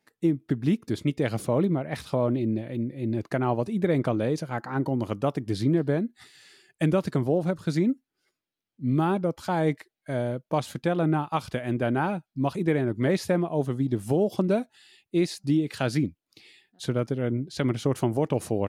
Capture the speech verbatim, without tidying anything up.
in publiek, dus niet tegen folie, maar echt gewoon in, in, in het kanaal wat iedereen kan lezen, ga ik aankondigen dat ik de ziener ben. En dat ik een wolf heb gezien. Maar dat ga ik uh, pas vertellen na achter. En daarna mag iedereen ook meestemmen over wie de volgende is die ik ga zien. Zodat er een, zeg maar, een soort van wortel voor